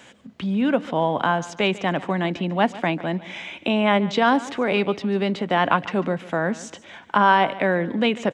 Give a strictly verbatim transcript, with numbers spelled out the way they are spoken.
beautiful uh, space down at four nineteen West Franklin, and just were able to move into that October first, uh, or late September.